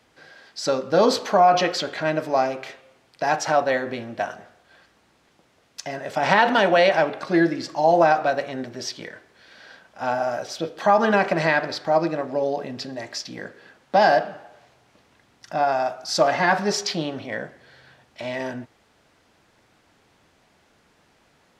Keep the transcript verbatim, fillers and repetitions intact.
So those projects are kind of like, that's how they're being done. And if I had my way, I would clear these all out by the end of this year. Uh, it's probably not going to happen. It's probably going to roll into next year. But, uh, so I have this team here, and